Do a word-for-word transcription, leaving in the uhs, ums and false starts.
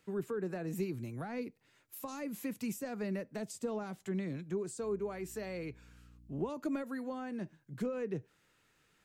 refer to that as evening, right? five fifty-seven, that's still afternoon. Do, so do I say, welcome everyone, good